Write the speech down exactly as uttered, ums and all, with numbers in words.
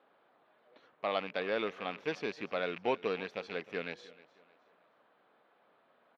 para la mentalidad de los franceses y para el voto en estas elecciones?